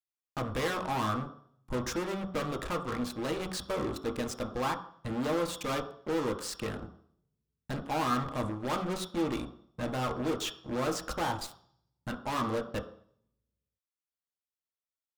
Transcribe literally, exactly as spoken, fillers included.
A bare arm, protruding from the coverings, lay exposed against a black and yellow-striped oryx skin. An arm of wondrous beauty, about which was clasped an armlet that